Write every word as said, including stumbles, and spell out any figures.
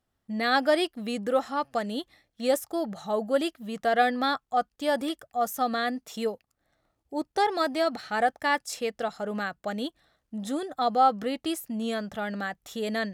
नागरिक विद्रोह पनि यसको भौगोलिक वितरणमा अत्यधिक असमान थियो, उत्तर मध्य भारतका क्षेत्रहरूमा पनि, जुन अब ब्रिटिस नियन्त्रणमा थिएनन्।